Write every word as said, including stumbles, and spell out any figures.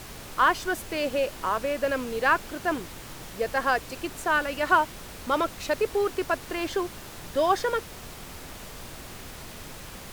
आश्वस्तेः आवेदनं निराकृतं यतः चिकित्सालयः मम क्षतिपूर्तिपत्रेषु दोषम्